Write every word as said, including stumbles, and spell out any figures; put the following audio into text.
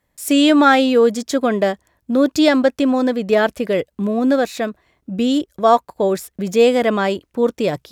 സിയുമായി യോജിച്ചുകൊണ്ട് നൂറ്റിയമ്പത്തിമൂന്ന് വിദ്യാർത്ഥികൾ മൂന്ന് വർഷം ബി വോക്ക് കോഴ്സ് വിജയകരമായി പൂർത്തിയാക്കി.